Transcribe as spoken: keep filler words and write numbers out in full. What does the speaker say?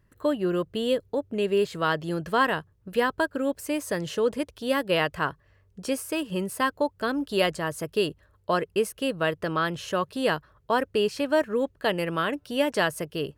को यूरोपीय उपनिवेशवादियों द्वारा व्यापक रूप से संशोधित किया गया था, जिससे हिंसा को कम किया जा सके और इसके वर्तमान शौकिया और पेशेवर रूप का निर्माण किया जा सके।